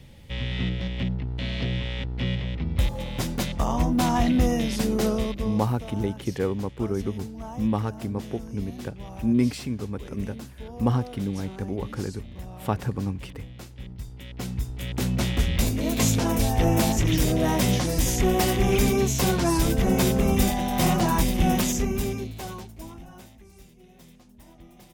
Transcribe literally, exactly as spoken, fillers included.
ꯃꯍꯥꯛꯀꯤ ꯂꯩꯈꯤꯗ꯭ꯔꯕ ꯃꯄꯨꯔꯣꯏꯕꯕꯨ ꯃꯍꯥꯛꯀꯤ ꯃꯄꯣꯛ ꯅꯨꯃꯤꯠꯇ ꯅꯤꯡꯁꯤꯡꯕ ꯃꯇꯝꯗ ꯃꯍꯥꯛꯀꯤ ꯅꯨꯡꯉꯥꯏꯇꯕ ꯋꯥꯈꯜ ꯑꯗꯨ ꯐꯥꯊꯕ ꯉꯝꯈꯤꯗꯦ꯫